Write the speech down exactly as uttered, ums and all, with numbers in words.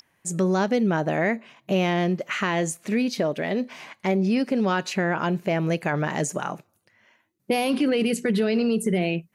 beloved mother and has three children, and you can watch her on Family Karma as well. Thank you, ladies, for joining me today.